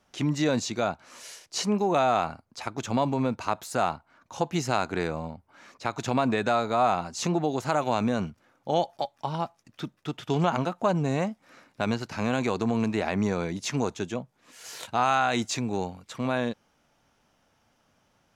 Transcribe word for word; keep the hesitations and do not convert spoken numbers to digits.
김지연 씨가 친구가 자꾸 저만 보면 밥 사, 커피 사 그래요. 자꾸 저만 내다가 친구 보고 사라고 하면 어, 어, 아, 도, 도, 돈을 안 갖고 왔네? 라면서 당연하게 얻어먹는데 얄미워요. 이 친구 어쩌죠? 아, 이 친구 정말